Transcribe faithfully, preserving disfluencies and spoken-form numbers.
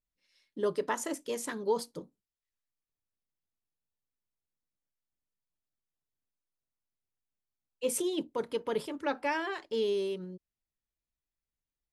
Lo que pasa es que es angosto. Eh, sí, porque por ejemplo acá, em,